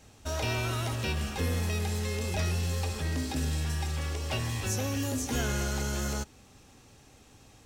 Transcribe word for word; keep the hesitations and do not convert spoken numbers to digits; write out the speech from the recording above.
So much love.